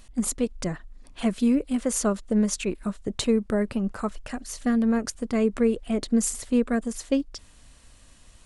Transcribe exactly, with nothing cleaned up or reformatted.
Inspector, have you ever solved the mystery of the two broken coffee cups found amongst the debris at Missus Fairbrother's feet?